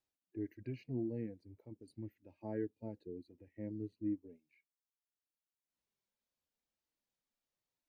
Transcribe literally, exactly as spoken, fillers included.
Their traditional lands encompass much of the higher plateaus of the Hamersley Range.